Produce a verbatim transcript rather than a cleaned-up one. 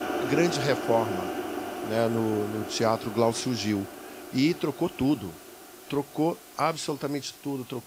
grande reforma, né, no, no Teatro Glaucio Gil. E trocou tudo. Trocou absolutamente tudo. Trocou